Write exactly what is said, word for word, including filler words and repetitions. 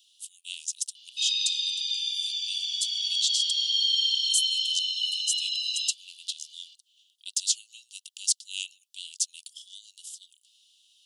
Four days is demolition timber to make a main two-inch stable as thick as a walking staple twenty inches long. I determined that the best plan would be to make a hole in the floor.